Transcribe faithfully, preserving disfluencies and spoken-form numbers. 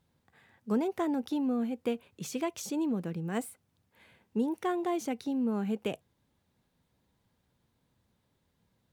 ごねんかんの勤務を経て石垣市に戻ります。民間会社勤務を経て